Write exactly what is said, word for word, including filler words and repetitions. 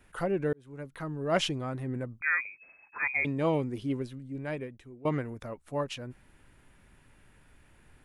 creditors would have come rushing on him in a known that he was united to a woman without fortune.